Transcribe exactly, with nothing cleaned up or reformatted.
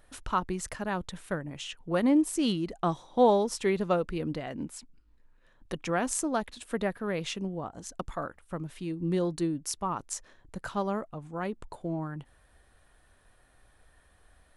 of poppies cut out to furnish, when in seed, a whole street of opium dens. The dress selected for decoration was, apart from a few mildewed spots, the color of ripe corn.